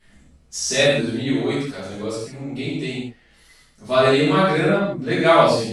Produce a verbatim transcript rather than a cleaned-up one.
Sério, dois mil e oito, cara, um negócio que ninguém tem. Valeria uma grana legal, assim.